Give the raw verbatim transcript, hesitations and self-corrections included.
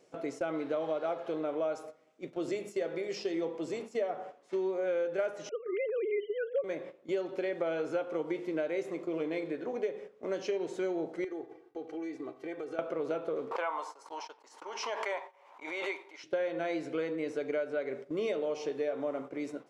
Znate i sami da ova aktualna vlast i pozicija bivše i opozicija su e, drastično jel treba zapravo biti na Resniku ili negdje drugdje, u načelu sve u okviru populizma. Treba zapravo, zato trebamo saslušati stručnjake i vidjeti šta je najizglednije za grad Zagreb. Nije loša ideja, moram priznati,